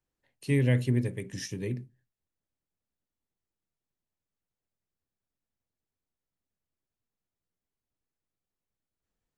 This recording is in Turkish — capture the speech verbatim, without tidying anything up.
Ki rakibi de pek güçlü değil.